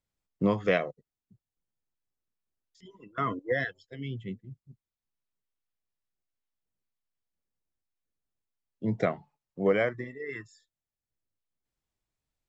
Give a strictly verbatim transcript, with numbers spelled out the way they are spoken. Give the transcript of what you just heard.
Novela. Sim, não, e é, justamente, eu entendi. Então, o olhar dele é esse.